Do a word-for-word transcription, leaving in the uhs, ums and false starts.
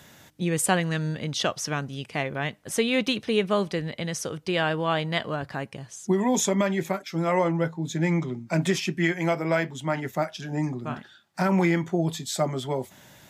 You were selling them in shops around the U K, right? So you were deeply involved in, in a sort of D I Y network, I guess. We were also manufacturing our own records in England and distributing other labels manufactured in England. Right. And we imported some as well.